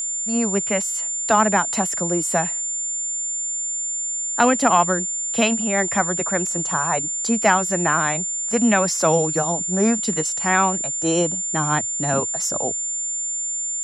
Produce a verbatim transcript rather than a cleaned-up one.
you with this thought about Tuscaloosa. I went to Auburn, came here and covered the Crimson Tide, two thousand nine. Didn't know a soul, y'all. Moved to this town and did not know a soul.